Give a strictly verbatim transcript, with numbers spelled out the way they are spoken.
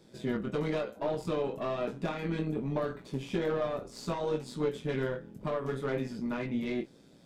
Here, but then we got also uh, Diamond Mark Teixeira, solid switch hitter. Power versus righties is ninety-eight.